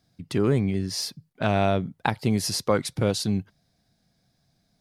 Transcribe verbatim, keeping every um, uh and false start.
doing is uh, acting as a spokesperson